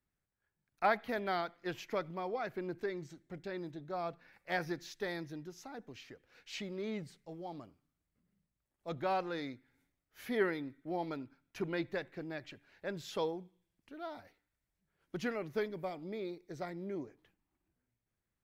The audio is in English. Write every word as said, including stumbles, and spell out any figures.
I cannot instruct my wife in the things pertaining to God as it stands in discipleship. She needs a woman, a godly, fearing woman to make that connection. And so did I. But you know, the thing about me is I knew it.